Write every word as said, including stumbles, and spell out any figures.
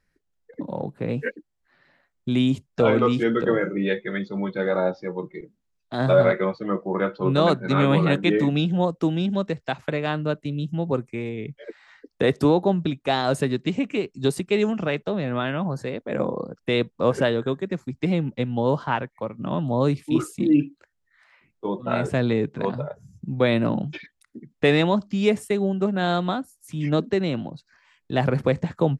Ok, listo, Ay, lo siento que me listo. ríe, es que me hizo mucha gracia porque la verdad Ajá. que no se me ocurre No, absolutamente te- me nada con imagino las que tú Y. mismo, tú mismo te estás fregando a ti mismo porque te estuvo complicado. O sea, yo te dije que yo sí quería un reto, mi hermano José, pero te, o sea, yo creo que te fuiste en, en modo hardcore, ¿no? En modo difícil Uy, con total, esa letra. total. Bueno, tenemos diez segundos nada más. Si no tenemos las respuestas completas,